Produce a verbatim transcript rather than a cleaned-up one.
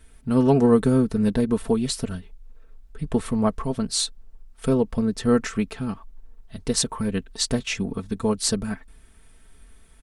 No longer ago than the day before yesterday, people from my province fell upon the territory Ka and desecrated a statue of the god Sabak.